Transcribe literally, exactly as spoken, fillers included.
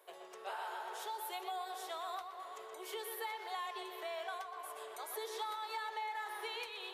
Chant c'est mon chant, où je sème la différence. Dans ce chant, il y a mes racines.